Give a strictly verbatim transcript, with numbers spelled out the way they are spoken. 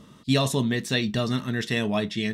He also admits that he doesn't understand why Jan